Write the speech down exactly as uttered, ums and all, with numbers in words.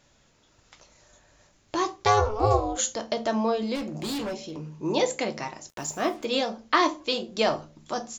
Потому что это мой любимый фильм. Несколько раз посмотрел, офигел. Вот